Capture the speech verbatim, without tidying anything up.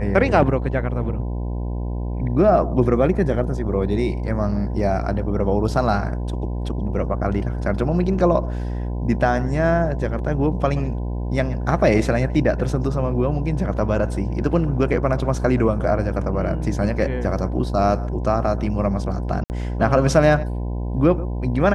Iya, Sering nggak bro ke Jakarta bro? gue beberapa kali ke Jakarta sih bro. Jadi emang ya ada beberapa urusan lah, cukup cukup beberapa kali lah. Cuma mungkin kalau ditanya Jakarta, gue paling yang apa ya istilahnya tidak tersentuh sama gue mungkin Jakarta Barat sih. Itu pun gue kayak pernah cuma sekali doang ke arah Jakarta Barat. Sisanya kayak Oke. Jakarta Pusat, Utara, Timur, sama Selatan. Nah kalau misalnya gue gimana